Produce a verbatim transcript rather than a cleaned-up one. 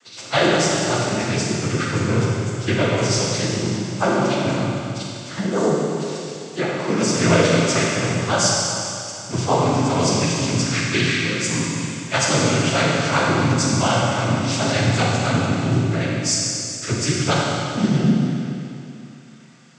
All das erfahren in der nächsten Viertelstunde. Jeder weiß es auf Telefon. Hallo Tina. Hallo. Ja, cool, dass du dir heute die Zeit genommen hast. Bevor wir uns aber so richtig ins Gespräch stürzen, erstmal so eine kleine Fragerunde zum Wahlplan. Ich fange einen Satz an und du denkst. Fühlt sich klar? Mhm.